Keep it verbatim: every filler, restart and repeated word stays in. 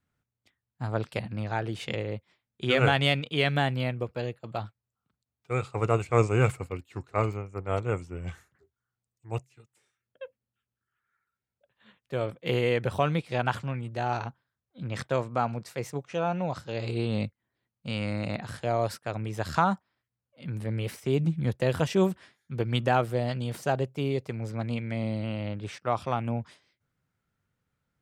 אבל כן, נראה לי שיהיה מעניין, יהיה מעניין בפרק הבא. תראה, חוות דעת אפשר לזייף, אבל תשוקה זה, זה מהלב, זה אמוציות. טוב, אה, בכל מקרה אנחנו נדע, נכתוב בעמוד פייסבוק שלנו, אחרי, אה, אחרי האוסקר מי זכה, ומי הפסיד, יותר חשוב. במידה ואני הפסדתי, אתם מוזמנים אה, לשלוח לנו